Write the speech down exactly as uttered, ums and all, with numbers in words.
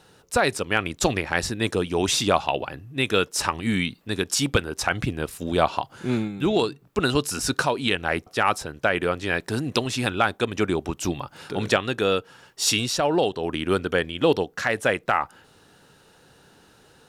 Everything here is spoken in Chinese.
再怎么样，你重点还是那个游戏要好玩，那个场域、那个基本的产品的服务要好。嗯，如果不能说只是靠艺人来加成带流量进来，可是你东西很烂，根本就留不住嘛。我们讲那个行销漏斗理论，对不对？你漏斗开再大，